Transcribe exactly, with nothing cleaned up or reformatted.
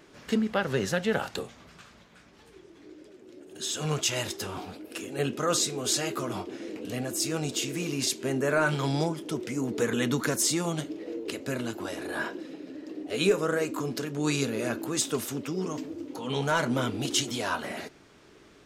che mi parve esagerato. Sono certo che nel prossimo secolo le nazioni civili spenderanno molto più per l'educazione che per la guerra. E io vorrei contribuire a questo futuro con un'arma micidiale.